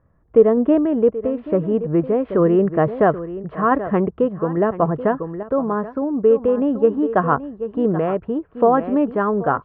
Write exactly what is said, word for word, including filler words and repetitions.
तिरंगे में लिपटे शहीद विजय सोरेन का शव झारखंड के गुमला पहुंचा तो मासूम बेटे ने यही कहा कि मैं भी फौज में जाऊंगा।